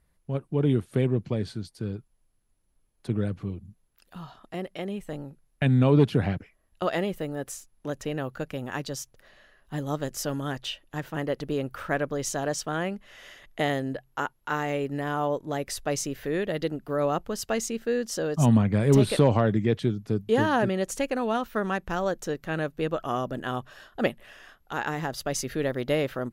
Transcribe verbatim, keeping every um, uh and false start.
What What are your favorite places to to grab food? Oh, and anything. And know that you're happy. Oh, anything that's Latino cooking. I just, I love it so much. I find it to be incredibly satisfying. And I, I now like spicy food. I didn't grow up with spicy food, so it's... Oh, my God. It was so hard to get you to... to yeah, to, I mean, it's taken a while for my palate to kind of be able... Oh, but now, I mean, I, I have spicy food every day from